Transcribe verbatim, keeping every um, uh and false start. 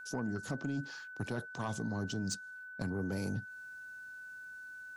perform your company, protect profit margins, and remain